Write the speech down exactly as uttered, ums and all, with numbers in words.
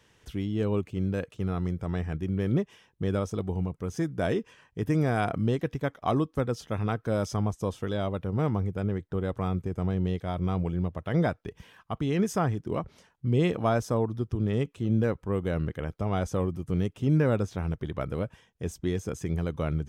three year old kinder කියන නමින් තමයි හැඳින්වෙන්නේ. මේ දවස්වල බොහොම ප්‍රසිද්ධයි. ඉතින් මේක ටිකක් අලුත් වැඩසටහනක් සමස්ත ඔස්ට්‍රේලියාවටම මම හිතන්නේ වික්ටෝරියා ප්‍රාන්තයේ තමයි මේ කාරණා මුලින්ම පටන් ගත්තේ. අපි ඒ නිසා හිතුවා මේ වයස අවුරුදු තුනේ කින්ඩර් ප්‍රෝග්‍රෑම් එක නැත්නම් වයස අවුරුදු තුනේ කින්ඩර් වැඩසටහන පිළිබඳව S B S සිංහල ගුවන්විදුලිය